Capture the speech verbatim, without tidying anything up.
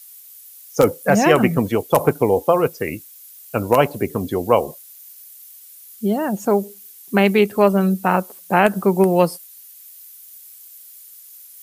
So S E O yeah. becomes your topical authority and writer becomes your role. Yeah, so maybe it wasn't that bad. Google was